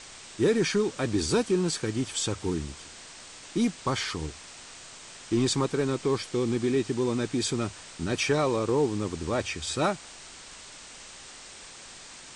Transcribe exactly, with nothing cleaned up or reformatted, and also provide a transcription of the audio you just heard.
я решил обязательно сходить в Сокольники. И пошел. И несмотря на то, что на билете было написано «начало ровно в два часа»,